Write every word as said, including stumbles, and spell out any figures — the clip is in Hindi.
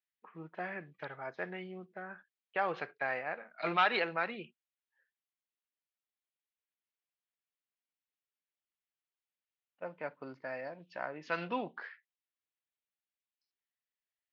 खुलता है, दरवाज़ा नहीं होता, क्या हो सकता है यार? अलमारी अलमारी? तब क्या खुलता है यार? चाबी संदूक?